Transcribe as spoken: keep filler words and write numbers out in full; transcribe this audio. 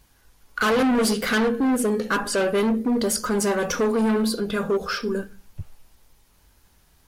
Alle Musikanten sind Absolventen des Konservatoriums und der Hochschule.